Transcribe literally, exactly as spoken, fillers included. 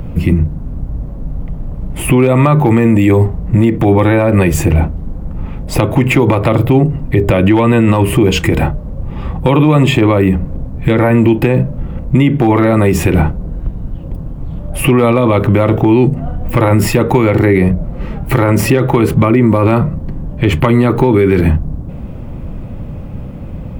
Zure amak omen dio ni pobrea naizela. Zakutxo bat hartu eta joanen nauzu eskera. Orduan Xebai, errain dute ni pobrea naizela. Zure alabak beharko du Frantziako errege, Frantziako ez balin bada, Espainiako bedere.